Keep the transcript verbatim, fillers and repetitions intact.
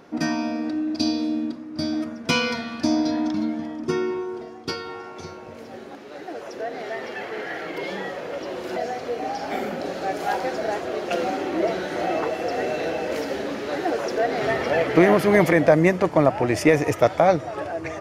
Tuvimos un enfrentamiento con la policía estatal.